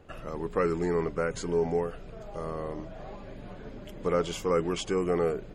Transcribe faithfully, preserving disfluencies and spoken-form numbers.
Uh, we're probably lean on the backs a little more. Um, but I just feel like we're still going to